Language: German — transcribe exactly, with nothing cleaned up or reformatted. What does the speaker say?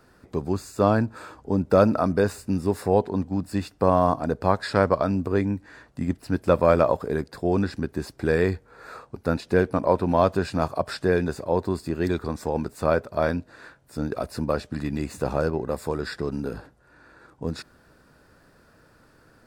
Bewusstsein und dann am besten sofort und gut sichtbar eine Parkscheibe anbringen. Die gibt es mittlerweile auch elektronisch mit Display. Und dann stellt man automatisch nach Abstellen des Autos die regelkonforme Zeit ein, zum Beispiel die nächste halbe oder volle Stunde. Und